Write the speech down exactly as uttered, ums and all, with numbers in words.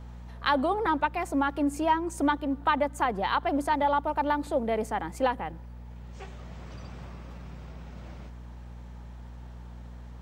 Agung, nampaknya semakin siang semakin padat saja. Apa yang bisa Anda laporkan langsung dari sana? Silakan.